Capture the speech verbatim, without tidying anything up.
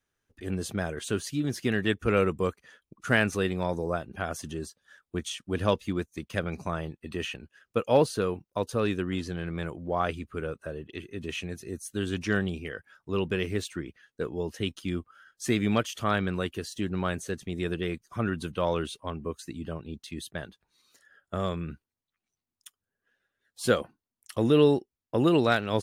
in this matter. So Stephen Skinner did put out a book translating all the Latin passages, which would help you with the Kevin Kline edition. But also, I'll tell you the reason in a minute why he put out that ed- edition. It's it's there's a journey here, a little bit of history that will take you, save you much time, and like a student of mine said to me the other day, hundreds of dollars on books that you don't need to spend. Um. So, a little a little Latin also